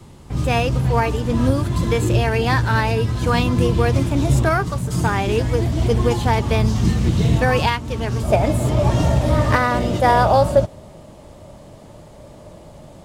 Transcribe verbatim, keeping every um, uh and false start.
Day before I'd even moved to this area, I joined the Worthington Historical Society, with, with which I've been very active ever since, and uh, also